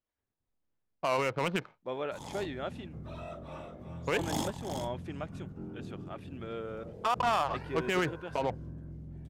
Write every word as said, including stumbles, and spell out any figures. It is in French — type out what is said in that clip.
Ah oui, affirmatif. Bah voilà, tu vois, il y a eu un film. Oui. En animation, un film action, bien sûr. Un film. Euh, ah avec, euh, ok, oui, pardon.